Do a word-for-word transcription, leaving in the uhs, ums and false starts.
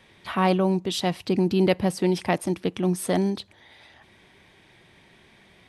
Heilung beschäftigen, die in der Persönlichkeitsentwicklung sind.